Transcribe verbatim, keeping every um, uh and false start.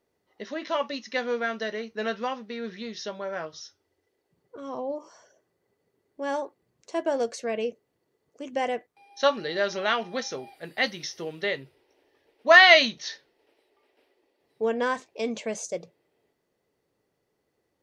If we can't be together around Eddie, then I'd rather be with you somewhere else. Oh. Well, Turbo looks ready. We'd better... Suddenly there was a loud whistle, and Eddie stormed in. Wait! We're not interested.